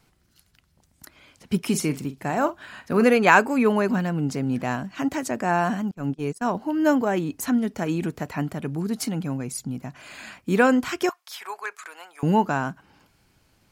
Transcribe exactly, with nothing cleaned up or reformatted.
빅퀴즈 드릴까요? 오늘은 야구 용어에 관한 문제입니다. 한 타자가 한 경기에서 홈런과 삼 루타, 이 루타, 단타를 모두 치는 경우가 있습니다. 이런 타격 기록을 부르는 용어가